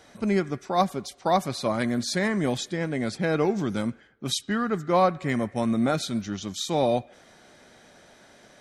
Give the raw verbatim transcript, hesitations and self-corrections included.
company of the prophets prophesying, and Samuel standing as head over them, the Spirit of God came upon the messengers of Saul,